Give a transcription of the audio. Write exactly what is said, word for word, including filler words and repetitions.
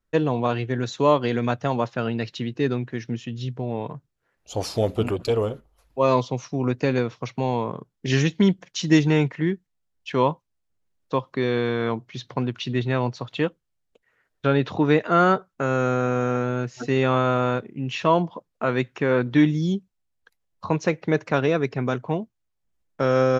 On va arriver le soir et le matin, on va faire une activité. Donc, euh, je me suis dit, bon, euh, On s'en fout un peu de on- l'hôtel, ouais. ouais, on s'en fout. L'hôtel, euh, franchement, euh, j'ai juste mis petit déjeuner inclus, tu vois, histoire qu'on puisse prendre des petits déjeuners avant de sortir. J'en ai trouvé un, euh, c'est euh, une chambre avec euh, deux lits, trente-cinq mètres carrés avec un balcon.